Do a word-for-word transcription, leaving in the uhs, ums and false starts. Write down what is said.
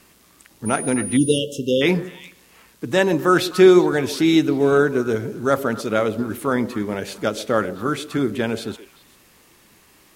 We're not going to do that today. But then in verse two, we're going to see the word or the reference that I was referring to when I got started. Verse two of Genesis.